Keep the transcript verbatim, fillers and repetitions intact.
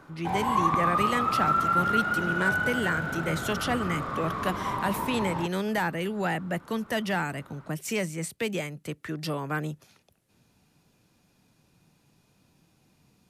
del leader rilanciati con ritmi martellanti dai social network al fine di inondare il web e contagiare con qualsiasi espediente i più giovani.